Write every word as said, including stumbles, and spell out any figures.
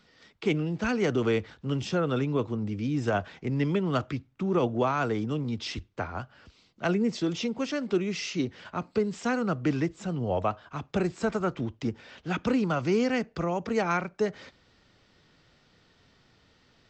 che in un'Italia dove non c'era una lingua condivisa e nemmeno una pittura uguale in ogni città, all'inizio del Cinquecento riuscì a pensare una bellezza nuova, apprezzata da tutti, la prima vera e propria arte